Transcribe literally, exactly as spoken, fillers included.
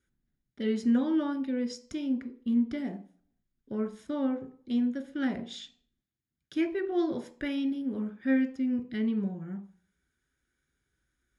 There is no longer a sting in death or thorn in the flesh, capable of paining or hurting anymore.